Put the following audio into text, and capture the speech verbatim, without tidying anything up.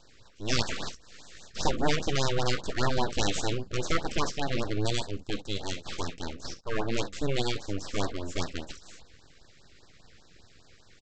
Now, so going to now run up to our location. We start the test count at a minute and fifty-eight seconds. So we're going to have two minutes and twelve seconds.